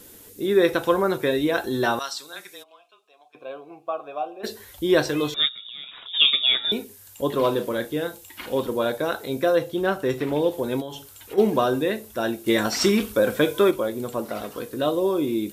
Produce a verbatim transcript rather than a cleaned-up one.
Y de esta forma nos quedaría la base. Una vez que tengamos esto, tenemos que traer un par de baldes y hacerlos. Otro balde por aquí, otro por acá. En cada esquina de este modo ponemos un balde, tal que así, perfecto. Y por aquí nos falta por este lado y